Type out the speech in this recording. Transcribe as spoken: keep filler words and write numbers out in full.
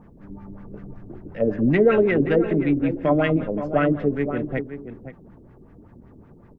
as nearly as they can be defined on scientific and technical